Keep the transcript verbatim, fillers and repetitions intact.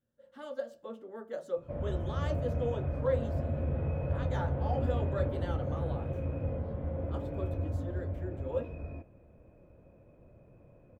How's that supposed to work out? So when life is going crazy, I got all hell breaking out in my life, I'm supposed to consider it pure joy?